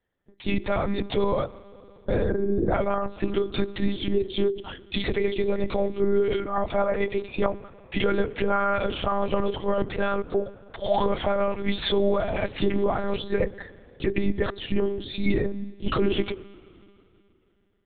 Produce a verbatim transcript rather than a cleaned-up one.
Titanito, euh, avancer l'autre dix-huit, puis c'est quelques années qu'on veut en faire la réflexion, puis là le plan change, on a trouvé un plan pour, pour refaire un ruisseau à ciel ouvert, je dirais, qu'il y a des vertus aussi euh, écologiques.